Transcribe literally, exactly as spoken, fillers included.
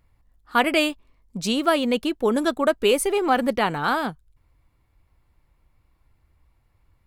அடடே, ஜீவா இன்னைக்கு பொண்ணுங்க கூட பேசவே மறந்துட்டானா?